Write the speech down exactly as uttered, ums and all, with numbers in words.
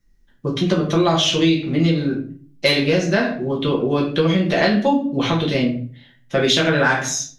كنت انت بتطلع الشريط من ال- الجهاز ده وت- وتروح انت قلبه وحطه تاني، فبيشغل العكس.